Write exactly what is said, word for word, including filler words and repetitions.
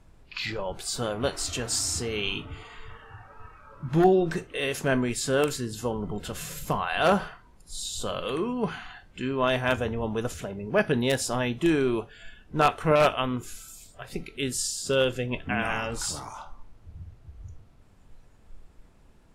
job. So let's just see. Borg, if memory serves, is vulnerable to fire. So, do I have anyone with a flaming weapon? Yes, I do. Nakra, unf I think, is serving as... Nakra.